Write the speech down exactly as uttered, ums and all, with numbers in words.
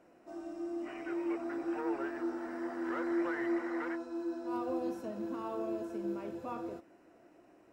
Hours and hours in my pocket.